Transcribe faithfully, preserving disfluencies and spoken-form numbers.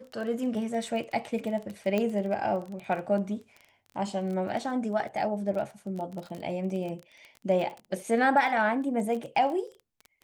كنت اوريدي مجهزة شوية أكل كده في الفريزر بقى والحركات دي، عشان ما بقاش عندي وقت أوي أفضل واقفة في المطبخ الأيام دي ضيقة. بس أنا بقى لو عندي مزاج قوي